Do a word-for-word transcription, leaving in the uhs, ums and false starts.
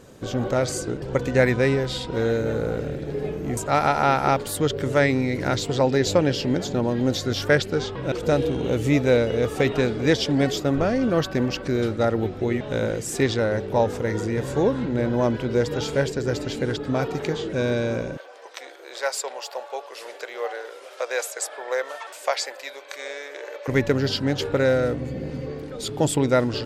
Juntar-se, partilhar ideias. Uh, há, há, há pessoas que vêm às suas aldeias só nestes momentos, nos momentos das festas. Uh, portanto, a vida é feita destes momentos também. Nós temos que dar o apoio, uh, seja a qual freguesia for, né, no âmbito destas festas, destas feiras temáticas. Uh, porque já somos tão poucos, o interior padece esse problema. Faz sentido que aproveitemos estes momentos para se consolidarmos